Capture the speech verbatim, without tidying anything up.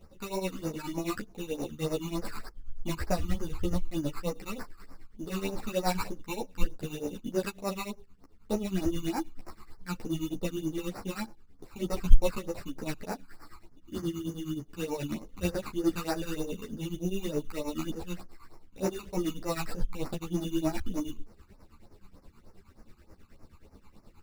cada vez los amores que debemos mostrarnos dirigidos en nosotros deben ser básicos, porque yo recuerdo como una niña a que de mi iglesia siendo su esposo de psiquiatra y que bueno, que recibió un regalo de, de un libro y todo, ¿no? Entonces él me comentó a su esposa que me ayudaba